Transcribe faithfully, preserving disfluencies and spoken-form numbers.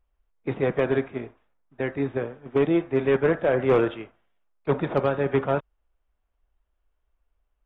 इसे याद रखिए, that is a very deliberate ideology, क्योंकि सवाल है विकास